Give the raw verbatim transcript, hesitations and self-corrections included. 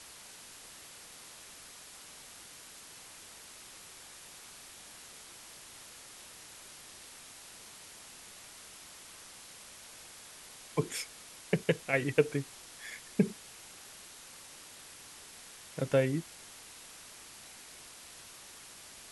Putz, aí ia ter A Thaís